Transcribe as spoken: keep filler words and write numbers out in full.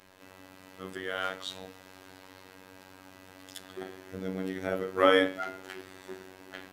of the axle. And then when you have it right,